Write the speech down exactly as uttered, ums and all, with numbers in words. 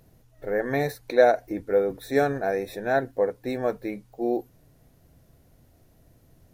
Remezcla y producción adicional por Timothy Q.